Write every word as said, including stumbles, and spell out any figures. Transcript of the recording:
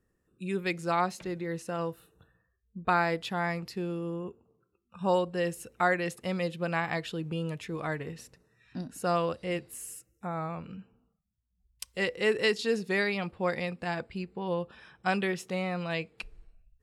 you've exhausted yourself by trying to hold this artist image but not actually being a true artist. Mm. So it's um it, it it's just very important that people understand, like,